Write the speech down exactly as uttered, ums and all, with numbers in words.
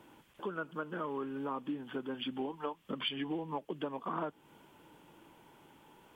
كنا نتمناو اللاعبين زاد نجيبوهم لهم باش نجيبوهم من قدام القاعات